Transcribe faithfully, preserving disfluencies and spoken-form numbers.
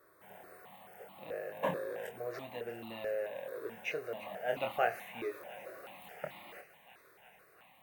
موجودة بالchildren as a five years.